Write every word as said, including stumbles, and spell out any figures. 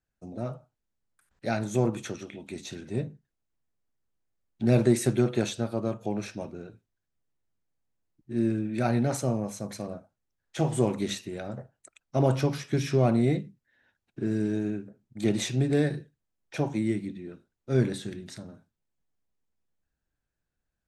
Yani zor bir çocukluk geçirdi. Neredeyse dört yaşına kadar konuşmadı. Ee, yani nasıl anlatsam sana? Çok zor geçti ya. Ama çok şükür şu an iyi. Ee, gelişimi de çok iyiye gidiyor. Öyle söyleyeyim sana.